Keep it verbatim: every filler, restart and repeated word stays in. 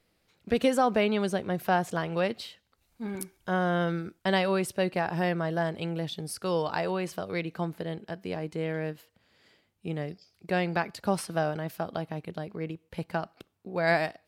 Because Albanian was like my first language, mm. um, and I always spoke at home, I learned English in school, I always felt really confident at the idea of, you know, going back to Kosovo, and I felt like I could like really pick up where